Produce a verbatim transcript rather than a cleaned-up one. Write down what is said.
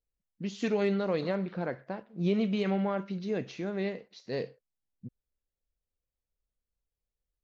Bir sürü oyunlar oynayan bir karakter. Yeni bir MMORPG açıyor ve işte